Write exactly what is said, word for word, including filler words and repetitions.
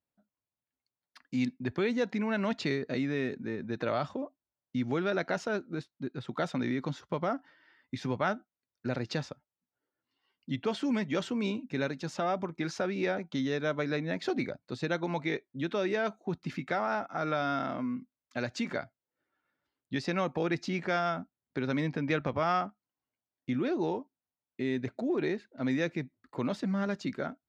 Y después ella tiene una noche ahí de, de, de trabajo y vuelve a la casa, de, de, a su casa donde vive con sus papás, y su papá la rechaza. Y tú asumes, yo asumí que la rechazaba porque él sabía que ella era bailarina exótica. Entonces era como que yo todavía justificaba a la, a la chica. Yo decía, no, pobre chica, pero también entendía al papá. Y luego eh, descubres, a medida que conoces más a la chica,